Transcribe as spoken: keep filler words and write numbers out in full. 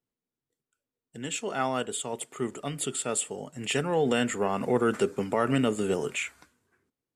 Initial Allied assaults proved unsuccessful and General Langeron ordered the bombardment of the village.